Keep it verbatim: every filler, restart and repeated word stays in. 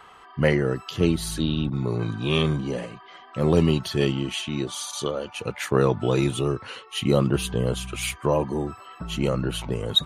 Mayor Casey Munyenye. And let me tell you, she is such a trailblazer. She understands the struggle. She understands